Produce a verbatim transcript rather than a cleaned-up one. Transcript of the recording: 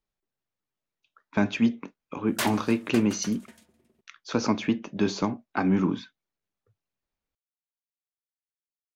vingt-huit rue André Clémessy, soixante-huit, deux cents à Mulhouse